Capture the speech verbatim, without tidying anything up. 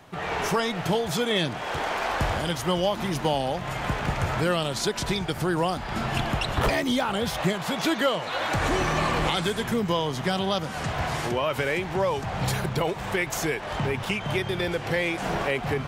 Craig pulls it in. And it's Milwaukee's ball. They're on a sixteen to three run. And Giannis gets it to go. Antetokounmpo's got eleven. Well, if it ain't broke, don't fix it. They keep getting it in the paint and continue.